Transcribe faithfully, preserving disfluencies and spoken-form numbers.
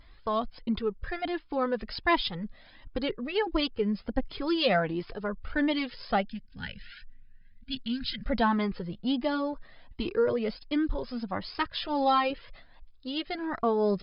thoughts into a primitive form of expression, but it reawakens the peculiarities of our primitive psychic life. The ancient predominance of the ego, the earliest impulses of our sexual life, even our old